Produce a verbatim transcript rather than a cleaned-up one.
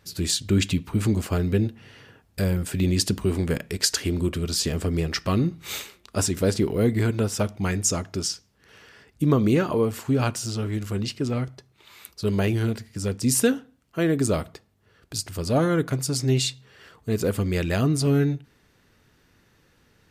durch, durch die Prüfung gefallen bin, äh, für die nächste Prüfung wäre extrem gut, du würdest dich einfach mehr entspannen. Also ich weiß nicht, euer Gehirn das sagt, meins sagt es immer mehr, aber früher hat es es auf jeden Fall nicht gesagt, sondern mein Gehirn hat gesagt, siehst du, habe ich ja gesagt, bist ein Versager, du kannst das nicht und jetzt einfach mehr lernen sollen.